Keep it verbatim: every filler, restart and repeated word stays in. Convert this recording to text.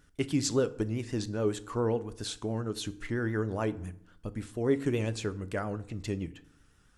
Icky's lip beneath his nose curled with the scorn of superior enlightenment, but before he could answer, McGowan continued.